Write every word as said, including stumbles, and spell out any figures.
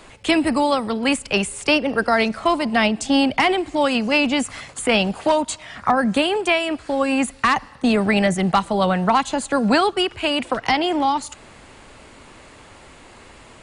Kim Pegula released a statement regarding COVID nineteen and employee wages, saying, quote, "Our game day employees at the arenas in Buffalo and Rochester will be paid for any lost